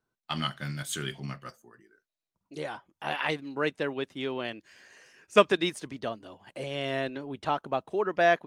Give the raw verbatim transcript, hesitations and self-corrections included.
I'm not going to necessarily hold my breath for it either. Yeah, I, I'm right there with you. And something needs to be done, though. And we talk about quarterback.